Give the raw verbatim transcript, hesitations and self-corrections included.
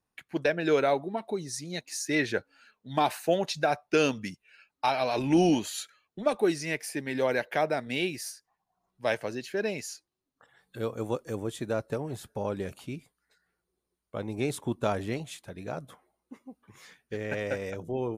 que puder melhorar alguma coisinha que seja, uma fonte da thumb, a, a luz, uma coisinha que você melhore a cada mês, vai fazer diferença. Eu, eu, vou, eu vou te dar até um spoiler aqui, pra ninguém escutar a gente, tá ligado? É, eu, vou,